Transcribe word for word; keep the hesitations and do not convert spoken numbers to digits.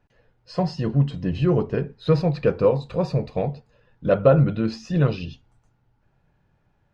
cent six route des Vieux Rotais, soixante-quatorze, trois cent trente, La Balme-de-Sillingy